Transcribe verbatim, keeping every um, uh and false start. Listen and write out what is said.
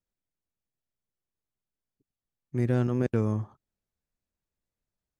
Mirá, no me lo,